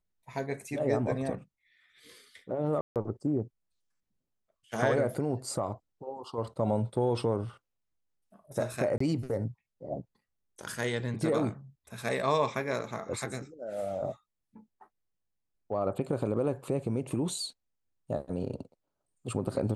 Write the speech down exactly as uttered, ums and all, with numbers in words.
حاجة كتير لا يا عم جدا يعني. اكتر. لا لا لا، اكتر بكتير. مش حوالي عارف. ألفين وتسعتاشر تمنتاشر تخ... تقريبا يعني. تخيل انت كتير قوي. بقى، تخيل اه حاجة بس حاجة. السينما، وعلى فكره خلي بالك فيها كميه فلوس يعني. مش متخيل انت